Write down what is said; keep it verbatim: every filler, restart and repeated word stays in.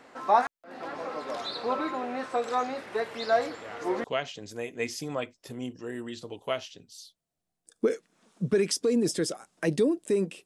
Questions, and they, they seem like, to me, very reasonable questions. But, but explain this to us. I don't think